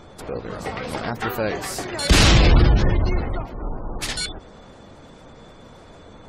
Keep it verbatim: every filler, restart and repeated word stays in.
Builder. After Effects.